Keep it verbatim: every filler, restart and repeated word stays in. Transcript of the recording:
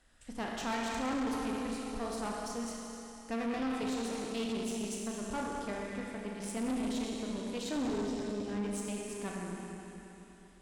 without charge to our newspapers, post offices, government officials, and agencies of a public character for the dissemination of official news of the United States government.